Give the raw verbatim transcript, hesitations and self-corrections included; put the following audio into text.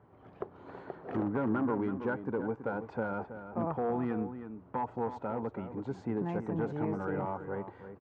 You gotta remember, we injected it with that uh, Napoleon Buffalo style. Look, you can just see the nice chicken just coming right off, right?